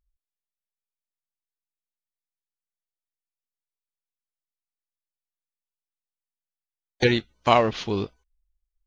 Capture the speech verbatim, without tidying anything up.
Very powerful